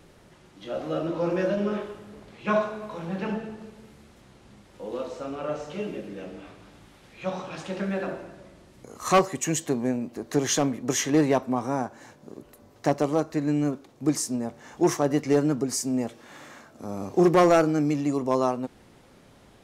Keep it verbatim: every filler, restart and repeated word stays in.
Cadılarını görmedin mi? Yok, görmedim. Onlar sana rast gelmediler mi? Yok, rast getirmedim. Halk için işte ben tırışam bir şeyler yapmağa, Tatarlar tilini bilsinler, urf adetlerini bilsinler, urbalarını, milli urbalarını.